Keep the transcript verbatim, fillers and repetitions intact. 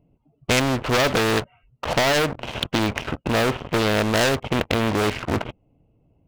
In Brother, Card speaks mostly in American English with